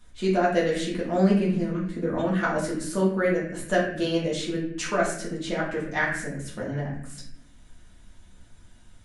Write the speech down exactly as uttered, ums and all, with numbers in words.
She thought that if she could only get him to their own house, it was so great a step gained that she would trust to the chapter of accidents for the next.